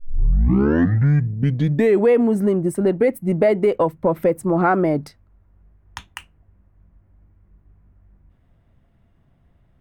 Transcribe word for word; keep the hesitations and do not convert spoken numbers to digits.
be the day wey Muslims dey celebrate the birthday of Prophet Muhammad.